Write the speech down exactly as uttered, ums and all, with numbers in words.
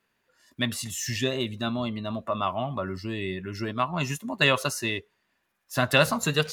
Même si le sujet est évidemment éminemment pas marrant, bah, le jeu est, le jeu est marrant. Et justement, d'ailleurs, ça, c'est, c'est intéressant de se dire